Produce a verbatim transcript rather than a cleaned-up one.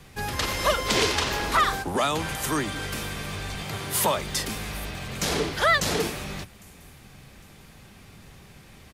Round three. Fight.